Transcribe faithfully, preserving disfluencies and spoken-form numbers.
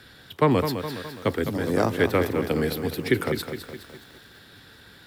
pamats, kāpēc mēs šeit atrodamies. Mums taču ir kāds